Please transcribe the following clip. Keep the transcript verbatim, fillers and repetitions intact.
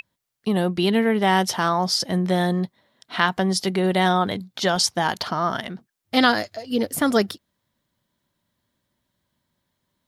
you know, being at her dad's house and then happens to go down at just that time. And, I, you know, it sounds like